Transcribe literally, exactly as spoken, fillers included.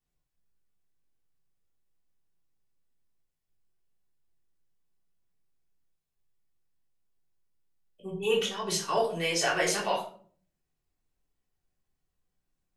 Ne, glaube ich auch nicht, aber ich habe auch